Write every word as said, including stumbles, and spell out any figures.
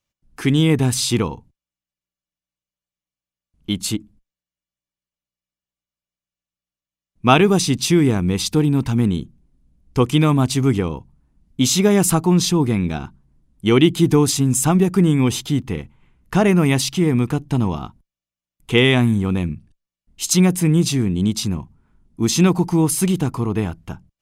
国枝史郎。いち、丸橋中也召し取りのために、時の町奉行石ヶ谷左近将軍が与力同心さんびゃくにんを率いて彼の屋敷へ向かったのは、慶安よねんしちがつにじゅうににちの丑の刻を過ぎた頃であった。